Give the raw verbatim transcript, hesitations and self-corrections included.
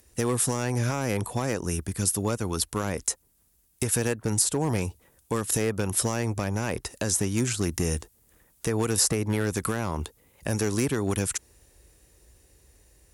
They were flying high and quietly because the weather was bright. If it had been stormy, or if they had been flying by night, as they usually did, they would have stayed near the ground, and their leader would have